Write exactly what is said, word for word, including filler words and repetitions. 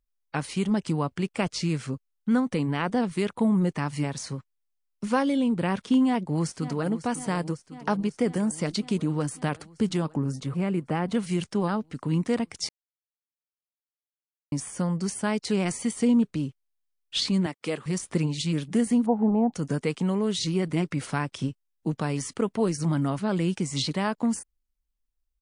Afirma que o aplicativo não tem nada a ver com o metaverso. Vale lembrar que em agosto do ano passado, a ByteDance adquiriu a startup de óculos de realidade virtual Pico Interactive. São do site S C M P. China quer restringir desenvolvimento da tecnologia D E P F A C. O país propôs uma nova lei que exigirá a